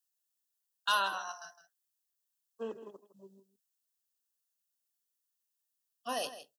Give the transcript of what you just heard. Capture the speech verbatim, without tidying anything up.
ああ、うんうんうん。はい。